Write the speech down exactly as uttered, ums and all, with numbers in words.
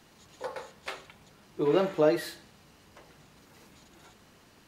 We will then place